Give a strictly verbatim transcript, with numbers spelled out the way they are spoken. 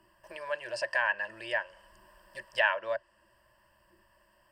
นี่มันอยู่ราชการนะรู้หรือยังหยุดยาวด้วย